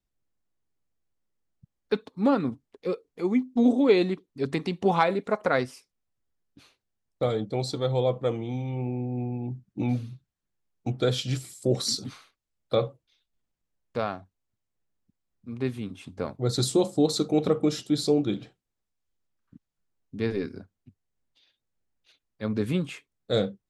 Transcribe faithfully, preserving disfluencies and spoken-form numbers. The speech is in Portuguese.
Eu- mano, eu, eu empurro ele. Eu tento empurrar ele pra trás. Tá, então você vai rolar pra mim um, um, um teste de força, tá? Tá. Um D vinte, então. Vai ser sua força contra a constituição dele. Beleza. É um D vinte? É.